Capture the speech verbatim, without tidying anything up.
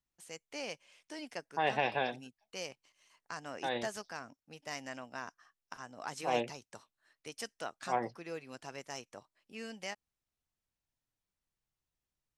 せて、とにかくはいはいはい。韓国に行って、あの、行っはい。たぞ感みたいなのが、あの、味わはい。いたいと。で、ちょっと韓はい。国料理も食べたいというんで